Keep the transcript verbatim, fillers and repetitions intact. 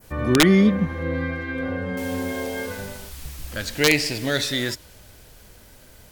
Greed. God's grace, His mercy is